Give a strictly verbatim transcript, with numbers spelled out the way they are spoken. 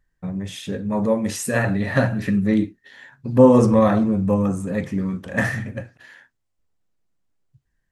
مش الموضوع مش سهل يعني في البيت. بوظ مواعين وتبوظ اكل وبتاع.